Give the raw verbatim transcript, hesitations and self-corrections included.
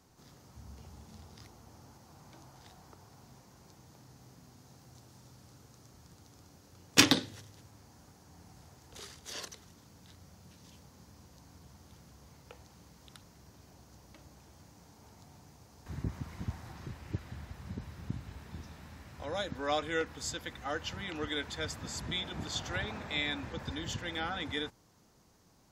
Alright, we're out here at Pacific Archery and we're going to test the speed of the string and put the new string on and get it